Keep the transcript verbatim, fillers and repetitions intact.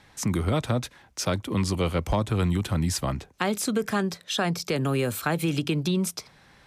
gehört hat, zeigt unsere Reporterin Jutta Nieswand. Allzu bekannt scheint der neue Freiwilligendienst